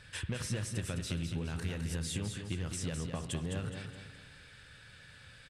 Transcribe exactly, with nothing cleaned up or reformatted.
Merci à Stéphane Thierry pour la réalisation et merci à nos partenaires.